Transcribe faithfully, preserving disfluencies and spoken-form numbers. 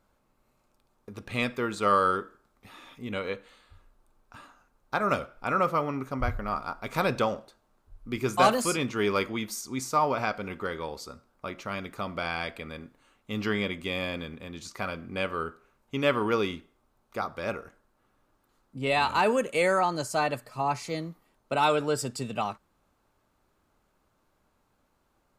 the Panthers are, you know, it, I don't know. I don't know if I want him to come back or not. I, I kind of don't. Because that Honest, foot injury, like we've we saw what happened to Greg Olsen, like trying to come back and then injuring it again, and, and it just kind of never, he never really got better. Yeah, you know? I would err on the side of caution, but I would listen to the doctor.